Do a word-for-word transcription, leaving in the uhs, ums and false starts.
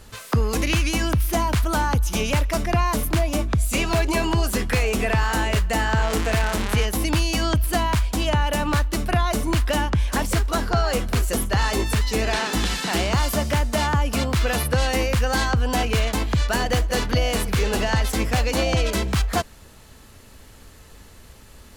Кудри вьются, платье ярко-красное, сегодня музыка играет до утра. Все смеются и ароматы праздника, а все плохое пусть останется вчера. А я загадаю простое и главное под этот блеск бенгальских огней.